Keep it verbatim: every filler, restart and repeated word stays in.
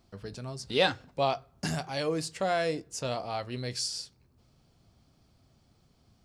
originals. Yeah. But I always try to uh, remix